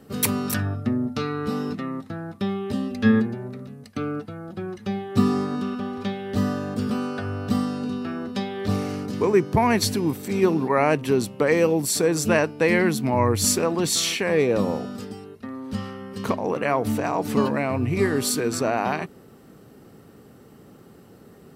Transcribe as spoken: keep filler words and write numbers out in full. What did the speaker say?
Well, he points to a field where I just bailed, says that there's Marcellus Shale. Call it alfalfa around here, says I.